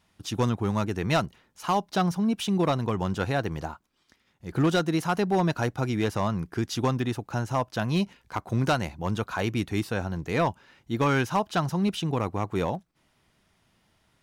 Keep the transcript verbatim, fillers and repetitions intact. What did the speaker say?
직원을 고용하게 되면 사업장 성립신고라는 걸 먼저 해야 됩니다. 근로자들이 사 대 보험에 가입하기 위해선 그 직원들이 속한 사업장이 각 공단에 먼저 가입이 돼 있어야 하는데요. 이걸 사업장 성립신고라고 하고요.